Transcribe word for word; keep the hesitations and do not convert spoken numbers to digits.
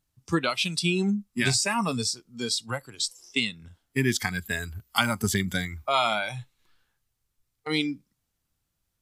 production team. Yeah. The sound on this this record is thin. It is kind of thin. I thought the same thing. Uh, I mean,